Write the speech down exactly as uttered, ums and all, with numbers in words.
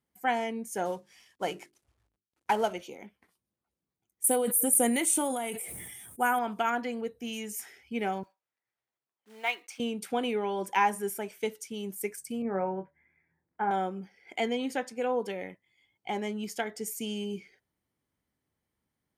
friend. So like, I love it here. So it's this initial like, wow, I'm bonding with these, you know, nineteen, twenty year olds as this like fifteen, sixteen year old. Um, and then you start to get older and then you start to see